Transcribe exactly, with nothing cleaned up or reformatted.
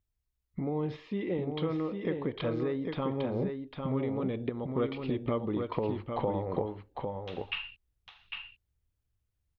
Mu nsi entono ekweta zeyitamu mulimu ne Democratic Republic of Congo.